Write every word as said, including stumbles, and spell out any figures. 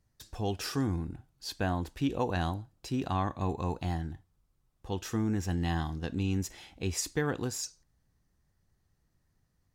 poltroon, spelled P O L T R O O N. Poltroon is a noun that means a spiritless